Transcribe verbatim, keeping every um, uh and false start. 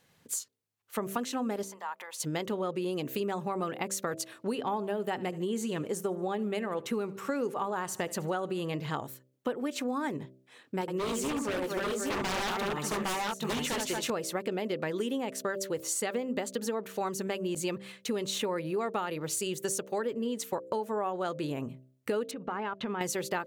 From functional medicine doctors to mental well-being and female hormone experts, we all know that magnesium is the one mineral to improve all aspects of well-being and health. But which one? Magnesium Magnesium Biooptimizer, the trusted choice recommended by leading experts with seven best-absorbed forms of magnesium to ensure your body receives the support it needs for overall well-being. Go to bioptimizers dot